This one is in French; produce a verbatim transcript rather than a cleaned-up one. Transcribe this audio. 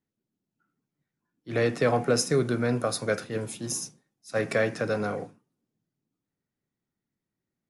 Il a été remplacé au domaine par son quatrième fils, Saikai Tadanao.